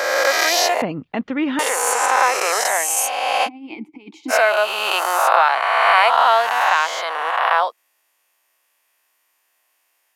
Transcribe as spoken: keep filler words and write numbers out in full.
and three hundred. Hey, it's Paige to serve a meeting spot. High quality fashion without